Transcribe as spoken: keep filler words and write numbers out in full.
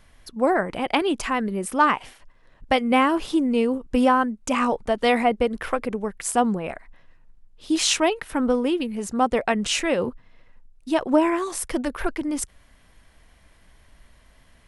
word at any time in his life, but now he knew beyond doubt that there had been crooked work somewhere. He shrank from believing his mother untrue, yet where else could the crookedness